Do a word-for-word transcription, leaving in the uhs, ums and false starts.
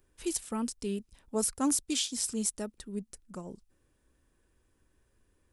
His front teeth was conspicuously studded with gold.